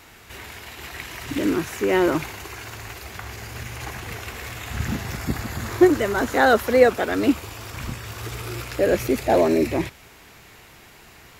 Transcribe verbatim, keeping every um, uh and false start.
Demasiado. Demasiado frío para mí. Pero sí está bonito.